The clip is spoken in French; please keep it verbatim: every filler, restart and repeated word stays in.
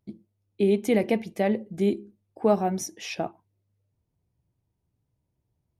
et était la capitale des Khwarramshaห์.